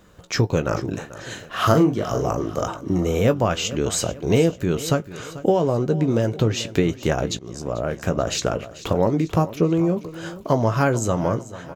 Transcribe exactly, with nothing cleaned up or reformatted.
Çok önemli. Hangi alanda neye başlıyorsak, ne yapıyorsak o alanda bir mentorship'e ihtiyacımız var arkadaşlar. Tamam, bir patronun yok ama her zaman